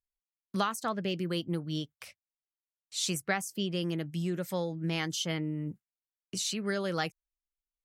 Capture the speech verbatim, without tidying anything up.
lost all the baby weight in a week. She's breastfeeding in a beautiful mansion. She really likes